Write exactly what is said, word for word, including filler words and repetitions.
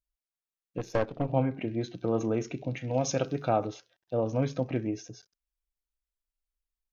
Exceto conforme previsto pelas leis que continuam a ser aplicadas, elas não estão previstas.